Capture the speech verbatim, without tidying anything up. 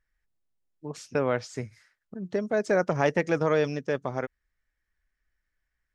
বুঝতে পারছি। টেম্পারেচার এত হাই থাকলে ধরো এমনিতে পাহাড়